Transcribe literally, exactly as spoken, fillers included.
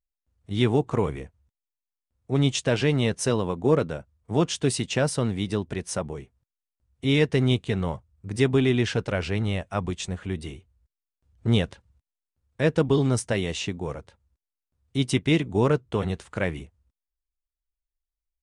его крови. Уничтожение целого города – вот что сейчас он видел пред собой. И это не кино, где были лишь отражения обычных людей. Нет. Это был настоящий город. И теперь город тонет в крови.